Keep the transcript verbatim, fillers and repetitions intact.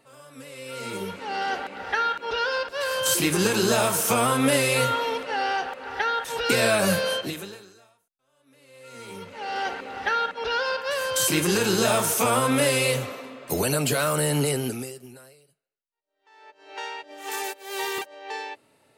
Just leave a little love for me. Yeah, leave a little love for me. Just leave a little love for me. When I'm drowning in the midnight.